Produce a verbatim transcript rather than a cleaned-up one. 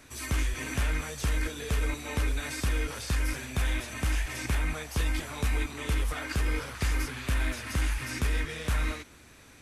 Take you home with me if I could.